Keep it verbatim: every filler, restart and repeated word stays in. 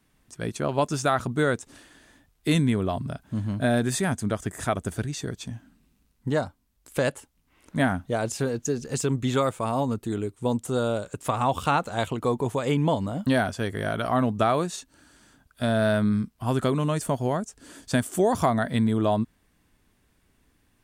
Weet je wel, wat is daar gebeurd in Nieuwlanden? Mm-hmm. Uh, dus ja, toen dacht ik, ik ga dat even researchen. Ja, vet. Ja, ja het, is, het, is, het is een bizar verhaal natuurlijk. Want uh, het verhaal gaat eigenlijk ook over één man, hè? Ja, zeker. Ja. De Arnold Douwes. Um, had ik ook nog nooit van gehoord. Zijn voorganger in Nieuwland.